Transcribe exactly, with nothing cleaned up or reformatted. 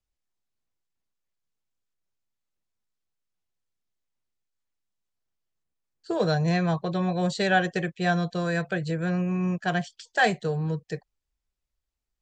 そうだね。まあ子供が教えられてるピアノと、やっぱり自分から弾きたいと思って